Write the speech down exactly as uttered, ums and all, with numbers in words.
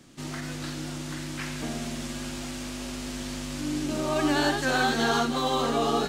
Donata namoro